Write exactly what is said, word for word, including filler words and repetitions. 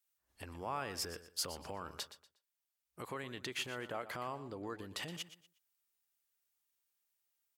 And why is it so important? According to dictionary dot com, the word intention